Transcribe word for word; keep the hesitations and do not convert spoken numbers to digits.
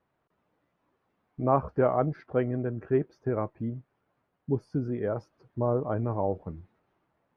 Nach der anstrengenden Krebstherapie musste sie erst mal eine rauchen.